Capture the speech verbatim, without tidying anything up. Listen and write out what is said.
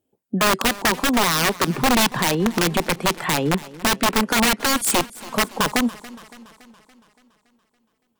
โดยครอบครัวของลาวเป็นผู้ลี้ภัยมาอยู่ประเทศไทยในปีหนึ่งพันเก้าร้อยแปดสิบครอบครัวของ